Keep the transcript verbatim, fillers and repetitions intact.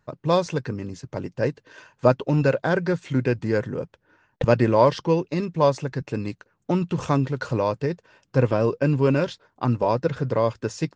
plaaslike munisipaliteit wat onder erge vloede deurloop, wat die laerskool en plaaslike kliniek ontoeganklik gelaat het, terwyl inwoners aan watergedraagde siektes